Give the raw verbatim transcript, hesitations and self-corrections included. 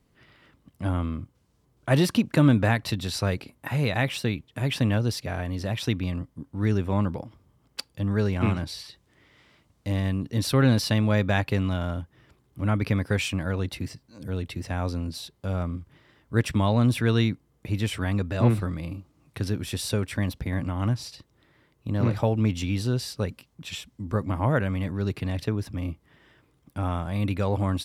Um, I just keep coming back to just like, hey, I actually, I actually know this guy, and he's actually being really vulnerable and really honest. Mm. And and sort of in the same way back in the when I became a Christian early two early two thousands, um, Rich Mullins really he just rang a bell mm. for me because it was just so transparent and honest. You know, mm. like Hold Me Jesus, like just broke my heart. I mean, it really connected with me. Uh, Andy Gullahorn's